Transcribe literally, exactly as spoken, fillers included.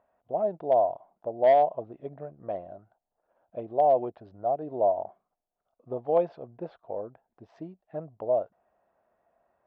Blind law, the law of the ignorant man, a law which is not a law, the voice of discord, deceit, and blood.